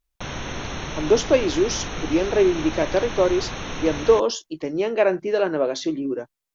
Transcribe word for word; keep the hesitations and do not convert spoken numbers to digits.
Ambdós països podien reivindicar territoris i ambdós hi tenien garantida la navegació lliure.